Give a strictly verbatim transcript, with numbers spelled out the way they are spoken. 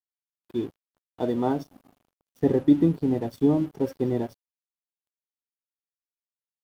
que, además, se repiten generación tras generación.